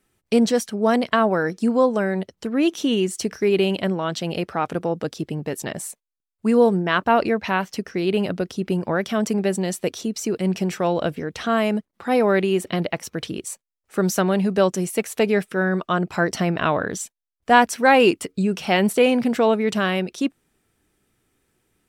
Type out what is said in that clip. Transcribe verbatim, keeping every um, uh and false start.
In just one hour, you will learn three keys to creating and launching a profitable bookkeeping business. We will map out your path to creating a bookkeeping or accounting business that keeps you in control of your time, priorities, and expertise. From someone who built a six-figure firm on part-time hours. That's right, you can stay in control of your time, keep